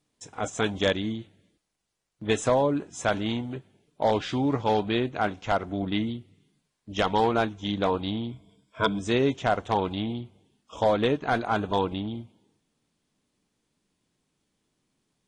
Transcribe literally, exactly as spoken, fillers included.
السنجری، وصال سلیم، عاشور حامد الکربولی، جمال الگیلانی، حمزه کرتانی، خالد الالوانی،